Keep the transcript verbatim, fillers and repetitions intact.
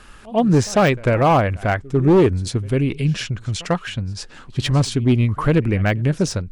On this site there are, in fact, the ruins of very ancient constructions, which must have been incredibly magnificent.